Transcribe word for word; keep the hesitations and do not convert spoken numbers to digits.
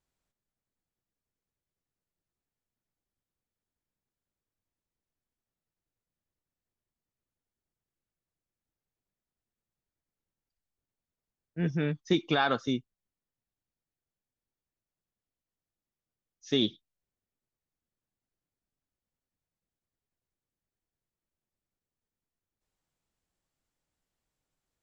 Ujú, sí, claro, sí, sí.